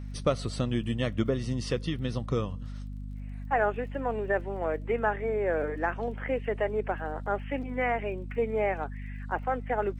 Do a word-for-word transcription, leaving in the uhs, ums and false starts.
Qu'est-ce qui se passe au sein du Duniac? De belles initiatives, mais encore. Alors justement, nous avons euh, démarré euh, la rentrée cette année par un, un séminaire et une plénière afin de faire le